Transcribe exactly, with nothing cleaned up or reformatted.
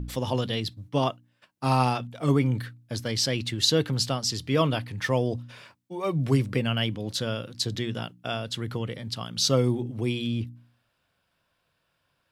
for the holidays, but uh, owing, as they say, to circumstances beyond our control, we've been unable to to do that, uh, to record it in time. So we